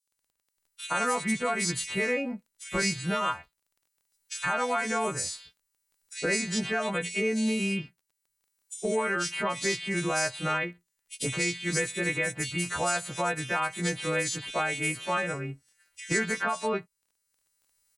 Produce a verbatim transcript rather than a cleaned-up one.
I don't know if you thought he was kidding, but he's not. How do I know this? Ladies and gentlemen, in the order Trump issued last night, in case you missed it again, to declassify the documents related to Spygate, finally, here's a couple of